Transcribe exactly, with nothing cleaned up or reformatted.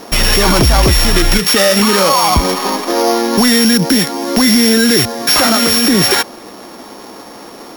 Kevin Tower City, get that heat up. We in this bitch, we getting lit. Shout out to this.